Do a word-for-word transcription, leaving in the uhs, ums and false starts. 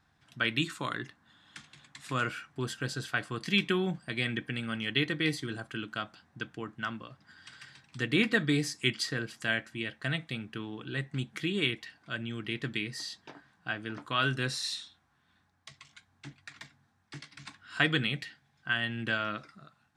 by default, for Postgres is five four three two. Again, depending on your database, you will have to look up the port number. The database itself that we are connecting to, let me create a new database. I will call this Hibernate, and uh,